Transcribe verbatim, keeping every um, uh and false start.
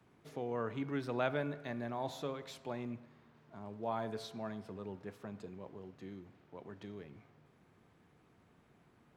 for Hebrews eleven, and then also explain uh, why this morning's a little different and what we'll do, what we're doing.